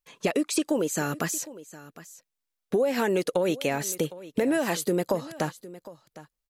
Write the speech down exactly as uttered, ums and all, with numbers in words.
ja yksi kumisaapas. Puehan nyt oikeasti, me myöhästymme kohta.